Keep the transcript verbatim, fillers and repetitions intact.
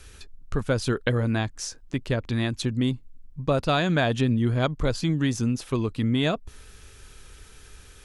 Professor Aronnax, the captain answered me. But I imagine you have pressing reasons for looking me up.